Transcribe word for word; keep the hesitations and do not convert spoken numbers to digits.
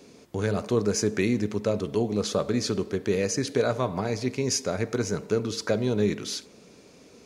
O relator da C P I, deputado Douglas Fabrício, do P P S, esperava mais de quem está representando os caminhoneiros.